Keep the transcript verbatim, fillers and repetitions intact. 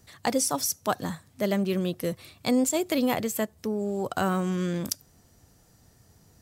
ada soft spot lah dalam diri mereka. And saya teringat ada satu um,